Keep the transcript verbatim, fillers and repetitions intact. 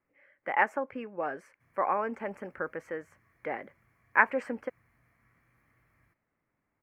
The S L P was, for all intents and purposes, dead. After some t-